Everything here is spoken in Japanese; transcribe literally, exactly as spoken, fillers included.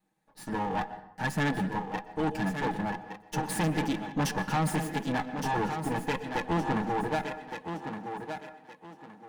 スローは対戦相手にとって大きな脅威となり、直線的もしくは間接的なゴールを含めて多くのゴールが